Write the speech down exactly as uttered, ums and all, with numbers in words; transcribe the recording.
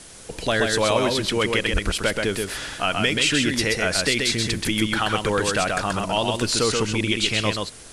players, so I always enjoy getting the perspective. Uh, make sure you uh, stay tuned to B U Commodores dot com and all of the social media channels.